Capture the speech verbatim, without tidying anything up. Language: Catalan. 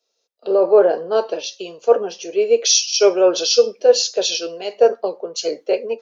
Elabora notes i informes jurídics sobre els assumptes que se sotmeten al Consell Tècnic